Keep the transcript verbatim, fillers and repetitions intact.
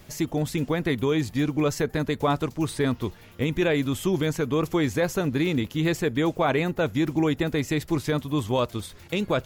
com cinquenta e dois vírgula setenta e quatro por cento. Em Piraí do Sul, vencedor foi Zé Sandrini, que recebeu quarenta vírgula oitenta e seis por cento dos votos. Em